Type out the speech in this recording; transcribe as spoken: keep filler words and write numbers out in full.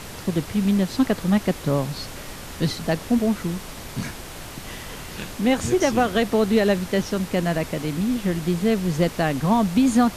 depuis mille neuf cent quatre-vingt-quatorze. Monsieur Dagron, bonjour. Merci, Merci. d'avoir répondu à l'invitation de Canal Académie. Je le disais, vous êtes un grand byzantin.